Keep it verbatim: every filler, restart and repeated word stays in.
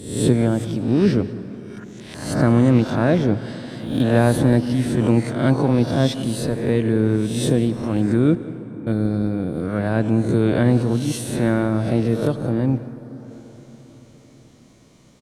Ce vérin qui bouge, c'est un moyen métrage. Il a à son actif donc un court métrage qui s'appelle euh, Du soleil pour les gueux. Euh, voilà, donc euh, Alain Guiraudis, c'est un réalisateur quand même